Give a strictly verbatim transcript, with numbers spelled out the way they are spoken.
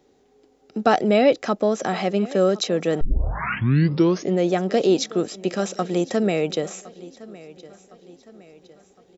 but married couples are having fewer children, those in the younger age groups because of later marriages.